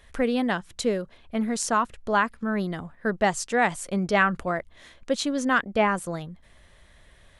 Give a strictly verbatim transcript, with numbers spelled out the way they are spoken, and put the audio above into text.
Pretty enough, too, in her soft black merino, her best dress in Downport, but she was not dazzling.